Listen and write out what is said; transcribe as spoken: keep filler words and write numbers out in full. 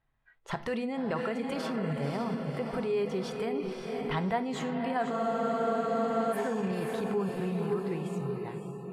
잡돌이는 몇 가지 뜻이 있는데요. 뜻풀이에 제시된 단단히 준비하고 세움이 기본 의미로 되어 있습니다.